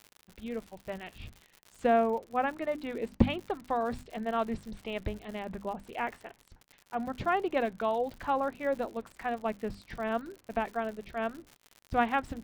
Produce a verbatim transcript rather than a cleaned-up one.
beautiful finish. So what I'm going to do is paint them first, and then I'll do some stamping and add the glossy accents. Um, we're trying to get a gold color here that looks kind of like this trim, the background of the trim. So I have some